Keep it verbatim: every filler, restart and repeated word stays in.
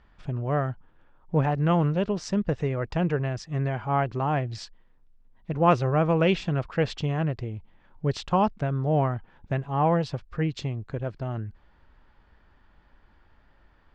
often were, who had known little sympathy or tenderness in their hard lives. It was a revelation of Christianity which taught them more than hours of preaching could have done.